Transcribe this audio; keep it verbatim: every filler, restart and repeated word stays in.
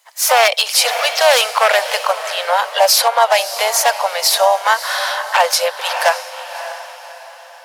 Se il circuito è in corrente continua, la somma va intesa come somma algebrica.